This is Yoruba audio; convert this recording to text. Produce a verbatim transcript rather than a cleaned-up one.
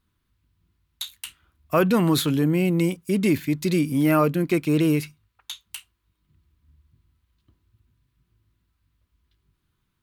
ọdún mùsùlùmí ní ìdí-fítírì ìyẹn ọdún kékeré.